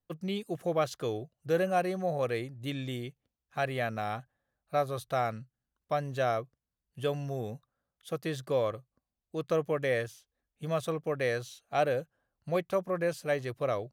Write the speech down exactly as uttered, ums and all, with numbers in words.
भारतनि उपवासखौ दोरोङारि महरै दिल्ली, हारियाणा, राजस्थान, पान्जाब, जम्मू, छत्तीसगढ़, उत्तर प्रदेश, हिमाचल प्रदेश आरो मध्य प्रदेश रायजोफोराव